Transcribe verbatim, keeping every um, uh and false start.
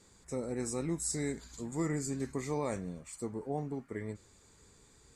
резолюции выразили пожелание, чтобы он был принят.